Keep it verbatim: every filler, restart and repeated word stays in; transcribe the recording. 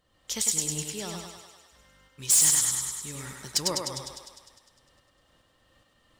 Kiss made me feel. Me said, you're adorable.